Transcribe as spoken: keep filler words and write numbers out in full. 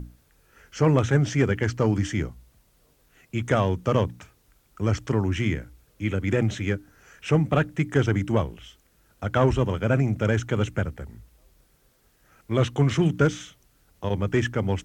Són l'essència d'aquesta audició. I que el tarot, l'astrologia i l'evidència són pràctiques habituals, a causa del gran interès que desperten. Les consultes, el mateix que molts